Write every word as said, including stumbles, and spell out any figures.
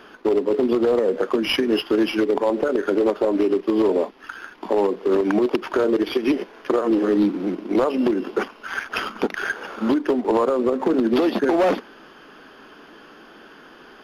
Вот, потом загорает. Такое ощущение, что речь идет о фонтане, хотя на самом деле это зона. Вот. Мы тут в камере сидим, сравниваем наш быт с бытом ворам в законе. То есть у вас